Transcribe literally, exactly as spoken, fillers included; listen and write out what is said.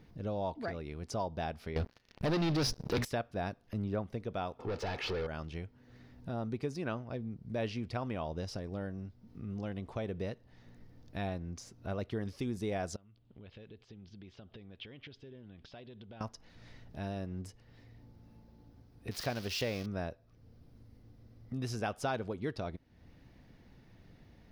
It'll all kill right. you. It's all bad for you. And then you just accept that, and you don't think about what's actually around you. Um, because, you know, I, as you tell me all this, I learn, I'm learning quite a bit. And I like your enthusiasm with it. It seems to be something that you're interested in and excited about. And it's kind of a shame that this is outside of what you're talking about.